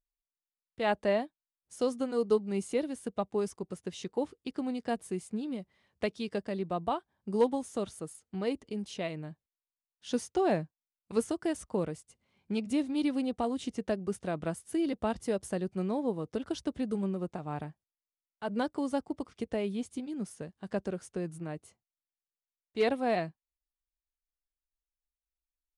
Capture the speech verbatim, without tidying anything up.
Пятое. Созданы удобные сервисы по поиску поставщиков и коммуникации с ними, такие как Alibaba, Global Sources, Made in China. Шестое. Высокая скорость. Нигде в мире вы не получите так быстро образцы или партию абсолютно нового, только что придуманного товара. Однако у закупок в Китае есть и минусы, о которых стоит знать. Первое.